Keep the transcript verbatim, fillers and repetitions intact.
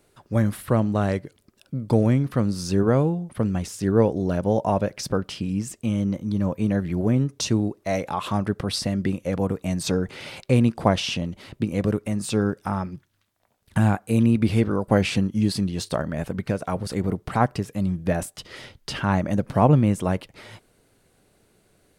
went from like going from zero, from my zero level of expertise in, you know, interviewing to a one hundred percent being able to answer any question, being able to answer um, uh, any behavioral question using the STAR method, because I was able to practice and invest time. And the problem is like,